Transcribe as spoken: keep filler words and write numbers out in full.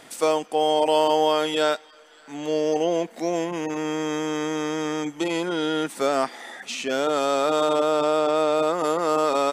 الفقر ويأمركم بالفحشاء